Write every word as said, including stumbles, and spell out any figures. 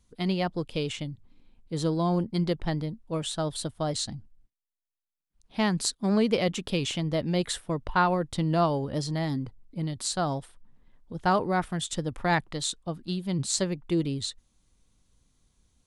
any application is alone independent or self-sufficing. Hence, only the education that makes for power to know as an end in itself, without reference to the practice of even civic duties,